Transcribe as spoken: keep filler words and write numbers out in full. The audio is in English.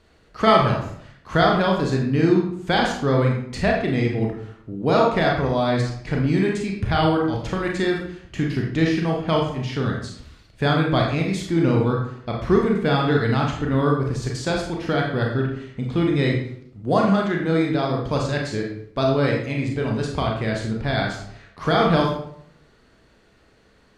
CrowdHealth. CrowdHealth is a new, fast-growing, tech-enabled, well-capitalized, community-powered alternative to traditional health insurance. Founded by Andy Schoonover, a proven founder and entrepreneur with a successful track record, including a one hundred million dollars plus exit. By the way, Andy's been on this podcast in the past. CrowdHealth